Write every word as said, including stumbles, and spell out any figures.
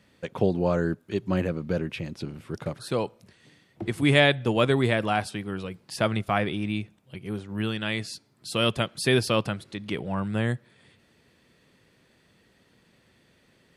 that cold water, it might have a better chance of recovery. So if we had the weather we had last week, where it was like seventy-five, eighty, like it was really nice. Soil temp, say the soil temps did get warm there.